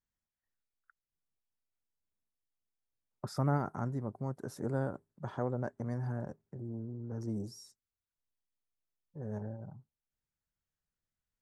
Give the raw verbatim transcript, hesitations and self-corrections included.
اصل انا عندي مجموعة اسئلة بحاول انقي منها اللذيذ. آه